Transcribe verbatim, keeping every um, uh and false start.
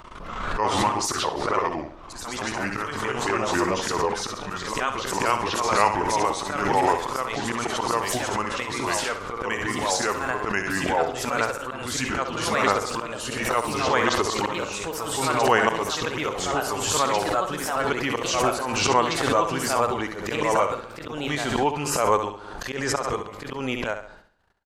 Nós vamos ser operado. Jornalística da televisão pública, realizada no último sábado, realizado pelo Partido UNITA.